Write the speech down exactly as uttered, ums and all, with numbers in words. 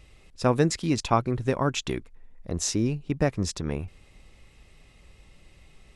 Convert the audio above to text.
Salvinsky is talking to the Archduke, and see, he beckons to me.